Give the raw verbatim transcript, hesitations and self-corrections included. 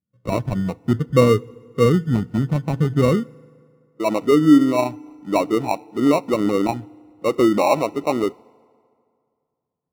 trở thành một siêu tích bê tới nhiều chuyến khám phá thế giới. Là một giáo viên uh, dạy tiểu học đến lớp gần mười năm, đã từ bỏ một cái công việc